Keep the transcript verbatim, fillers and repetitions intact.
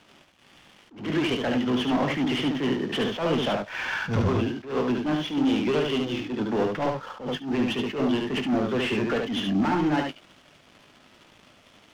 Gdyby się ta liczba utrzymała osiem tysięcy przez cały czas, to byłoby znacznie mniej groźnie niż gdyby było to, o czym mówiłem przed chwilą, że jesteśmy na wzroście wypłat, że mamy nadzieję,